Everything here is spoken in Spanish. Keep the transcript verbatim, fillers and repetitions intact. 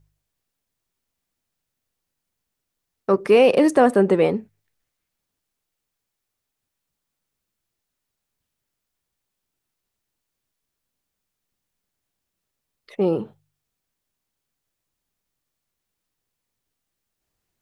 Ok, eso está bastante bien. Sí.